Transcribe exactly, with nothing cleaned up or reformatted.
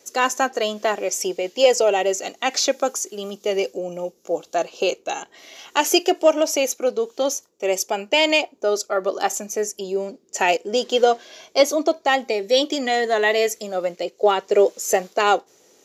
Gasta treinta, recibe diez dólares en Extra Bucks, límite de uno por tarjeta. Así que por los seis productos, tres Pantene, dos Herbal Essences y un Tide líquido, es un total de veintinueve dólares y noventa y cuatro centavos.